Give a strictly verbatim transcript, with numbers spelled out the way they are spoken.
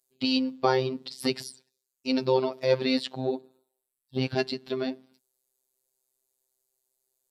तीन point six इन दोनों average को रेखा चित्र में